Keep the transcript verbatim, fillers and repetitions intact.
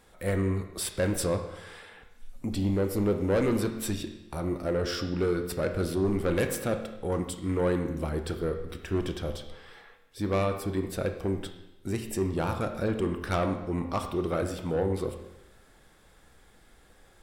Anne Spencer, die neunzehnhundertneunundsiebzig an einer Schule zwei Personen verletzt hat und neun weitere getötet hat. Sie war zu dem Zeitpunkt sechzehn Jahre alt und kam um acht Uhr dreißig morgens auf